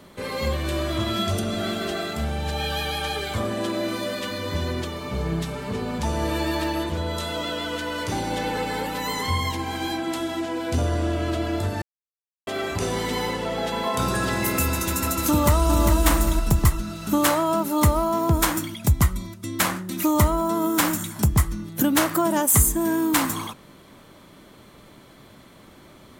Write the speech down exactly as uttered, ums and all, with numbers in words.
Coração